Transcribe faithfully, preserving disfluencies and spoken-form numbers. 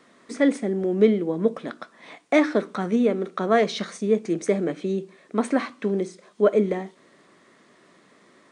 مسلسل ممل ومقلق. آخر قضية من قضايا الشخصيات اللي مساهمة فيه مصلحة تونس وإلا